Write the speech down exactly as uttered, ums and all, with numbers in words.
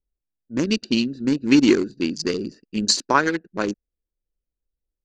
Many teams make videos these days inspired by